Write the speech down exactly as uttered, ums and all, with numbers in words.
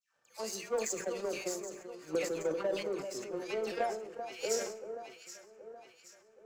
Entonces es lo que, lo que localmente se encuentra es